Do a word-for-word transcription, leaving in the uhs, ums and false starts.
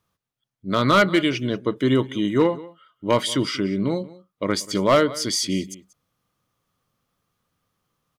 На набережной поперек ее во всю ширину расстилаются сети.